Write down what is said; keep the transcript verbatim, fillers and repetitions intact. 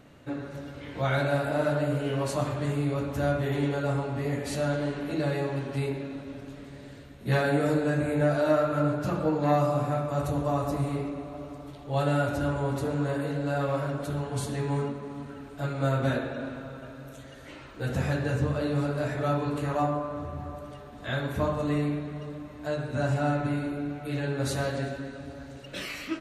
وعلى آله وصحبه والتابعين لهم بإحسان إلى يوم الدين. يا أيها الذين آمنوا اتقوا الله حق تقاته ولا تموتن إلا وأنتم مسلمون. أما بعد، نتحدث أيها الأحباب الكرام عن فضل الذهاب إلى المساجد.